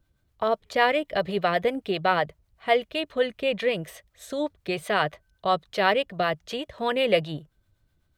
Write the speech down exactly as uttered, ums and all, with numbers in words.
औपचारिक अभिवादन के बाद, हल्के फुल्के ड्रिंक्स, सूप के साथ, औपचारिक बातचीत होने लगी